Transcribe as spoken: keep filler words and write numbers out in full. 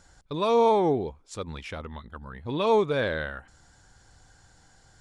"Hello!" suddenly shouted Montgomery. "Hello there!"